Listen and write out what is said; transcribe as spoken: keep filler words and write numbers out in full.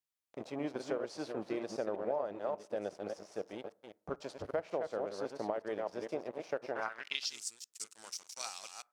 Continue the services from Data Center one, Ellis, Dennis, Mississippi. Purchase professional services to migrate existing infrastructure and applications to a commercial cloud.